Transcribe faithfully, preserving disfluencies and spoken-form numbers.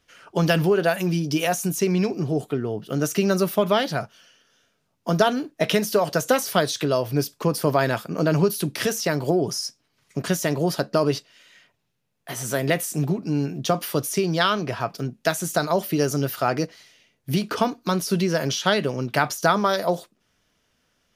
Und dann wurde da irgendwie die ersten zehn Minuten hochgelobt. Und das ging dann sofort weiter. Und dann erkennst du auch, dass das falsch gelaufen ist, kurz vor Weihnachten. Und dann holst du Christian Groß. Und Christian Groß hat, glaube ich, also seinen letzten guten Job vor zehn Jahren gehabt. Und das ist dann auch wieder so eine Frage, wie kommt man zu dieser Entscheidung? Und gab es da mal auch